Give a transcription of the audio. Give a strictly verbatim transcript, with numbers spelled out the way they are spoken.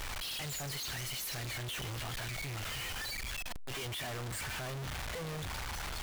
einundzwanzig, dreißig, zweiundzwanzig Uhr war dann immer. Die Entscheidung ist gefallen.